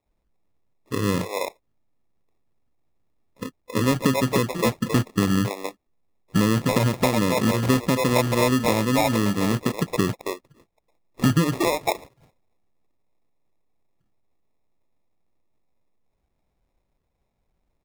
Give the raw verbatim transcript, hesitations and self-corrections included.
É... Eu não sei se eu tô assistindo, mas eu tô reclamando, mas deixa pela dualidade no mundo, eu não sei porquê.